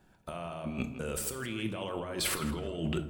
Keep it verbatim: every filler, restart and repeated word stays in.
Um, a thirty-eight dollars rise for gold